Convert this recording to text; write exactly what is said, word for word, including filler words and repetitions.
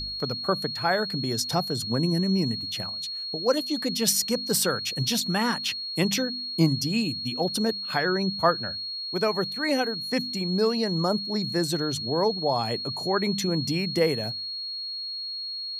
For the perfect hire can be as tough as winning an immunity challenge. But what if you could just skip the search and just match? Enter Indeed, the ultimate hiring partner. With over three hundred fifty million monthly visitors worldwide, according to Indeed data,